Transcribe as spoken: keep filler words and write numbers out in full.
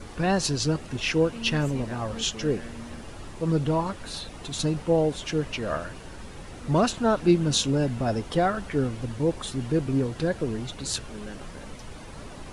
passes up the short channel of our street, from the docks to Saint Paul's churchyard, must not be misled by the character of the books the bibliothecaries display.